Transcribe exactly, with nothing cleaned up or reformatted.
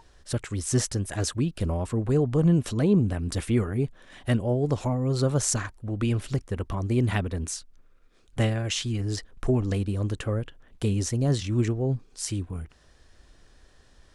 Such resistance as we can offer will but inflame them to fury, and all the horrors of a sack will be inflicted upon the inhabitants. There she is, poor lady on the turret, gazing as usual seaward.